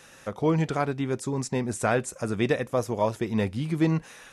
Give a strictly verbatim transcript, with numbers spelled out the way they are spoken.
Kohlenhydrate, die wir zu uns nehmen, ist Salz also weder etwas, woraus wir Energie gewinnen,